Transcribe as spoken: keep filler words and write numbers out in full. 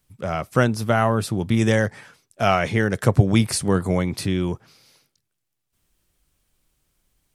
uh, friends of ours who will be there. Uh, here in a couple weeks, we're going to